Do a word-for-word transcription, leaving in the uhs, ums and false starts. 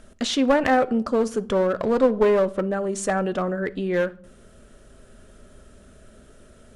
As she went out and closed the door, a little wail from Nellie sounded on her ear.